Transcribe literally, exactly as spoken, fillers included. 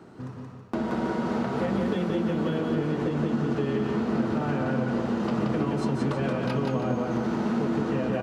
Anything they can lift, anything they can do. I, I, you can also see that.